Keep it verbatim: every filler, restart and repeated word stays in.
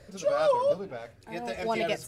This is the bathroom. He'll be back. I don't want to get